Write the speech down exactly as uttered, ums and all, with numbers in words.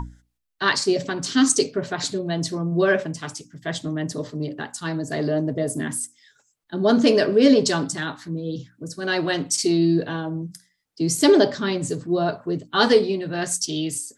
actually a fantastic professional mentor and were a fantastic professional mentor for me at that time as I learned the business. And one thing that really jumped out for me was when I went to um, do similar kinds of work with other universities